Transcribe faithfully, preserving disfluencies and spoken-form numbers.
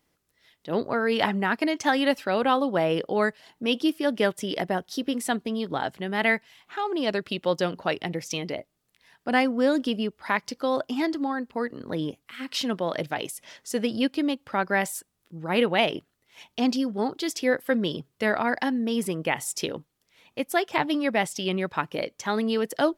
Don't worry, I'm not going to tell you to throw it all away or make you feel guilty about keeping something you love, no matter how many other people don't quite understand it. But I will give you practical and, more importantly, actionable advice so that you can make progress right away. And you won't just hear it from me. There are amazing guests too. It's like having your bestie in your pocket telling you it's okay